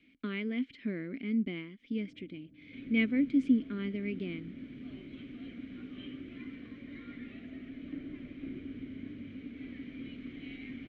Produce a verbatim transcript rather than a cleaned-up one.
I left her and Beth yesterday, never to see either again.